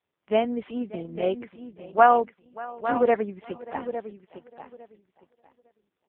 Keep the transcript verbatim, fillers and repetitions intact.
Then this evening, make, well, do whatever you think best.